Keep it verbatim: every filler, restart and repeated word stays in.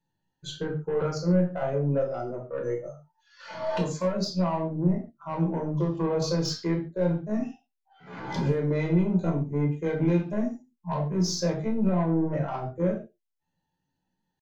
इसमें थोड़ा-सा हमें टाइम लगाना पड़ेगा। तो फर्स्ट राउंड में हम उनको थोड़ा-सा स्किप करते हैं, रिमेनिंग कंप्लीट कर लेते हैं और फिर सेकंड राउंड में आकर